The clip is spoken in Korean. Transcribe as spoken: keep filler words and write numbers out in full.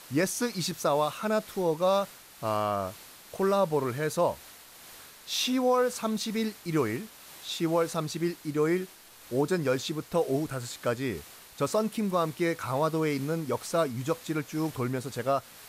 예스 이십사와 하나투어가 아, 콜라보를 해서 시월 삼십일 일요일 시월 삼십일 일요일 오전 열 시부터 오후 다섯 시까지 저 썬킴과 함께 강화도에 있는 역사 유적지를 쭉 돌면서 제가